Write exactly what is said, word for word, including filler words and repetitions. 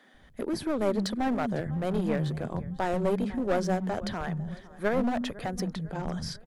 It was related to my mother many years ago by a lady who was at that time very much at Kensington Palace.